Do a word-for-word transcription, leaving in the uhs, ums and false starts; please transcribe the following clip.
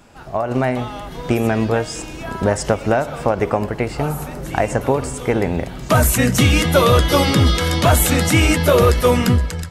All my team members, best of luck for the competition. I support Skill India. बस जीतो तुम, बस जीतो तुम.